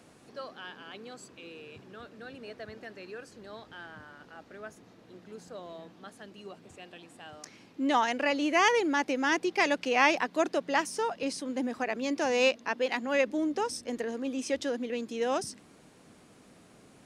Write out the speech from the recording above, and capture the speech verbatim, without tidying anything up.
A años, eh, no, no el inmediatamente anterior, sino a, a pruebas incluso más antiguas que se han realizado. No, en realidad en matemática lo que hay a corto plazo es un desmejoramiento de apenas nueve puntos entre dos mil dieciocho y dos mil veintidós.